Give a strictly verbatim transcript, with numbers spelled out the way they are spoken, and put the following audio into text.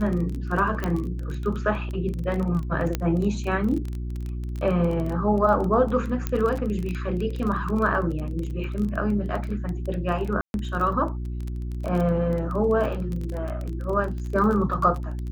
بصراحة كان أسلوب صحي جدا وما أذانيش يعني. آه هو وبرضه في نفس الوقت مش بيخليكي محرومة قوي، يعني مش بيحرمك قوي من الأكل فأنت ترجعي له بشراهة. آه هو اللي هو الصيام المتقطع،